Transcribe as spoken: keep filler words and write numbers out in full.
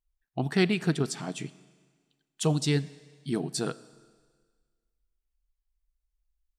我们可以立刻就察觉中间有着